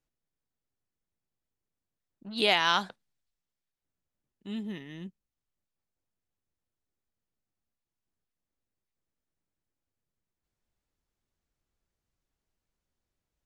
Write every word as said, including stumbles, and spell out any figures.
Yeah. Mm-hmm.